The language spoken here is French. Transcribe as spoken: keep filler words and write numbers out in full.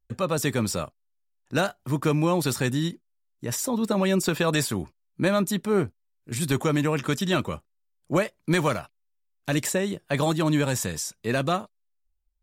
pas passé comme ça. Là, vous comme moi, on se serait dit, il y a sans doute un moyen de se faire des sous. Même un petit peu. Juste de quoi améliorer le quotidien, quoi. Ouais, mais voilà. Alexei a grandi en U R S S. Et là-bas,